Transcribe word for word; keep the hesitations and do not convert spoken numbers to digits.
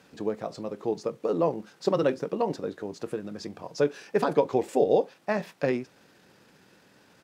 to work out some other chords that belong, some other notes that belong to those chords to fill in the missing part. So if I've got chord four, F, A,